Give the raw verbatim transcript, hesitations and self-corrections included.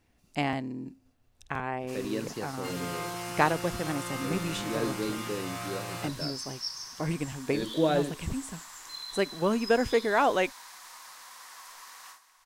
And I um, got up with him and I said, maybe you should go with me. And he was like, are you going to have a baby? And I was like, I think so. It's like, well, you better figure out, like,